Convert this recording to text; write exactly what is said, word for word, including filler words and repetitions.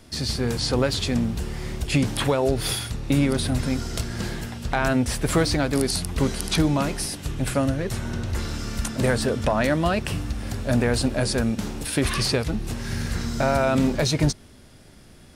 This is a Celestion G twelve E or something. And the first thing I do is put two mics in front of it. There's a Beyer mic and there's an S M fifty-seven. Um, as you can see,